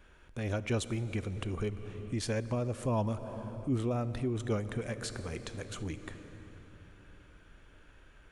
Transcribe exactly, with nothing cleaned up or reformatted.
They had just been given to him, he said, by the farmer whose land he was going to excavate next week.